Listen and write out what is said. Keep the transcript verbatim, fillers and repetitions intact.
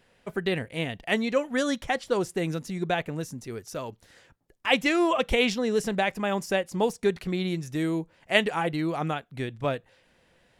for dinner, and and you don't really catch those things until you go back and listen to it. So I do occasionally listen back to my own sets. Most good comedians do, and I do. I'm not good, but